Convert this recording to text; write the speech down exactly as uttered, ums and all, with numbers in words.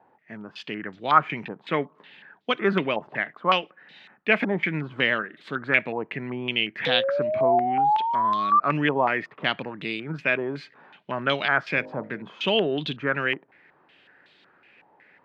and the state of Washington. So what is a wealth tax? Well, definitions vary. For example, it can mean a tax imposed on unrealized capital gains. That is, while no assets have been sold to generate